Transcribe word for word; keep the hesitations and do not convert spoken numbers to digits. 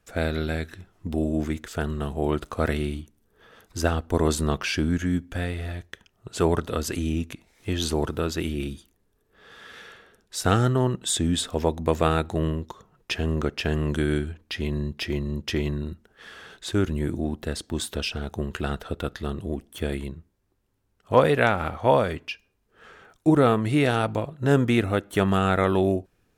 Felleg, búvik fenn a hold karéj, záporoznak sűrű pelyhek, zord az ég és zord az éj. Szánon szűz havakba vágunk, cseng a csengő, csin, csin, csin, szörnyű út ez pusztaságunk láthatatlan útjain. Hajrá, hajts! Uram, hiába nem bírhatja már a ló,